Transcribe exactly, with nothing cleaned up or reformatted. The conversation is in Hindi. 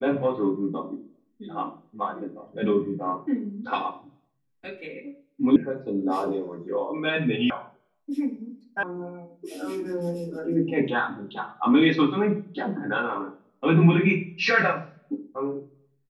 मैं बहुत रोज सुनता हूँ। हाँ, मान लेता हूँ मैं रोज सुनता हूँ। हम्म। हाँ, ओके। मुझे घर चिल्ला दे मुझे और मैं नहीं अरे क्या क्या मैं क्या अब मैं ये सोचता हूँ मैं क्या गधा था मैं। अबे तुम बोलोगी शट अप।